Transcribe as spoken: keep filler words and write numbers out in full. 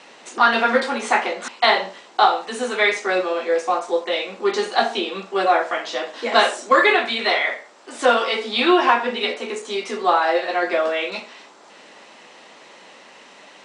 On November twenty-second, and um, this is a very spur of the moment irresponsible thing, which is a theme with our friendship, yes. But we're gonna be there. So if you happen to get tickets to YouTube Live and are going,